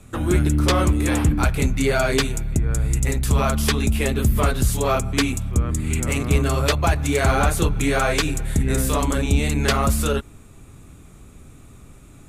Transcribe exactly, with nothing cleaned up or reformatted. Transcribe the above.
Read the crime, yeah, I can D I E. Until I truly can't define just who I be. Ain't get no help by D I Y, so B I E. It's all money in now, so